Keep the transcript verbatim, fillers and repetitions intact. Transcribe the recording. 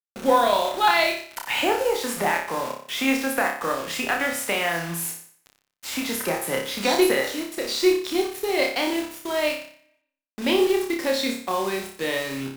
world. Like, Haley is just that girl. She is just that girl. She understands. She just gets it. She gets she it. She gets it. She gets it. And it's like, maybe it's because she's always been